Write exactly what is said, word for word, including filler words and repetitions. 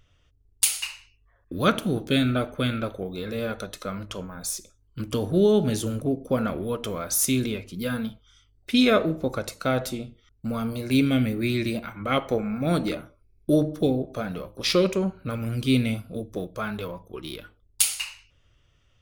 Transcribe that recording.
Watu hupenda kwenda kuogelea katika mto Masi. Mto huo umezungukwa na uoto wa asili ya kijani, pia upo katikati mwa milima miwili ambapo mmoja upo upande wa kushoto na mwingine upo upande wa kulia.